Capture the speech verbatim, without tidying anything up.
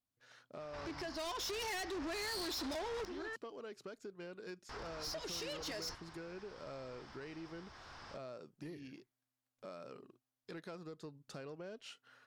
Um, because all she had to wear was some old. Yeah, it's about what I expected, man. It's uh, so she just was good, uh, great even. Uh, the uh, Intercontinental title match